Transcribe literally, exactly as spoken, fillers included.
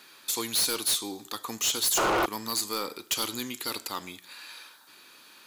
w swoim sercu taką przestrzeń, którą nazwę czarnymi kartami.